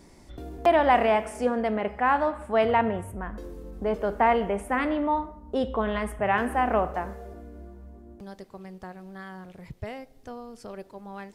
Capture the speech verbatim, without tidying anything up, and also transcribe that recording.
Pero la reacción de mercado fue la misma, de total desánimo y con la esperanza rota. No te comentaron nada al respecto sobre cómo va el